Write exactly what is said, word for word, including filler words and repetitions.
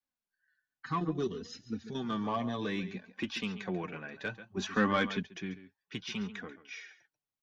Carl Willis, the former minor league pitching coordinator, was promoted to pitching coach.